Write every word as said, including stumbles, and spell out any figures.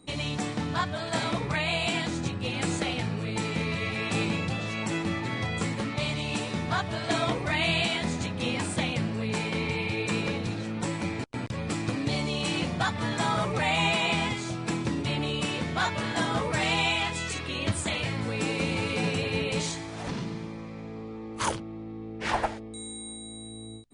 Buffalo Ranch chicken sandwich. To the mini Buffalo Ranch chicken sandwich. Mini Buffalo Ranch, mini Buffalo Ranch chicken sandwich.